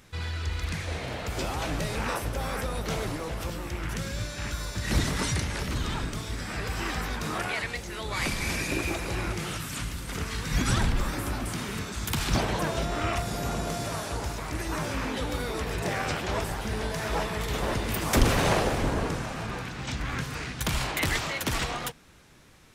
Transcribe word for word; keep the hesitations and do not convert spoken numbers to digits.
I'll get him into the light.